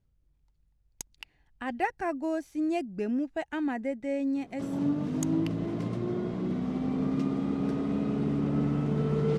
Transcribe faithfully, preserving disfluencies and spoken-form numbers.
Aɖakago si nye gbemu ƒe amadede nye esi.